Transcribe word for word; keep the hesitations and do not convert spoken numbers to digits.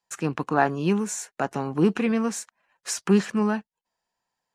с кем поклонилась, потом выпрямилась, вспыхнула